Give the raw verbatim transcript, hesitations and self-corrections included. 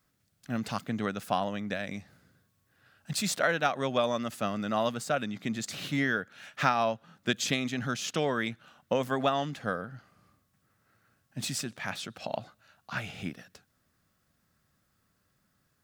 And I'm talking to her the following day. And she started out real well on the phone. Then all of a sudden, you can just hear how the change in her story overwhelmed her. And she said, Pastor Paul, I hate it.